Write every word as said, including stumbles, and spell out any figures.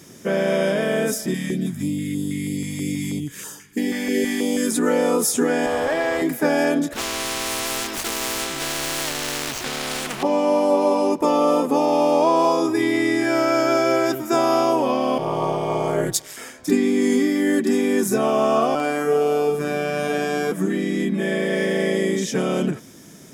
Rest in thee, Israel's strength and hope of all the earth. Thou art dear desire of every nation.